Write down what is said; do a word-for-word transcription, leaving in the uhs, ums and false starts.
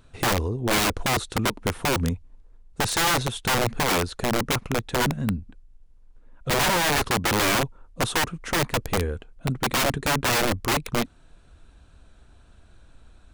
hill where I paused to look before me, the series of stone pillars came abruptly to an end. Only a little below, a sort of track appeared, and began to go down a bleak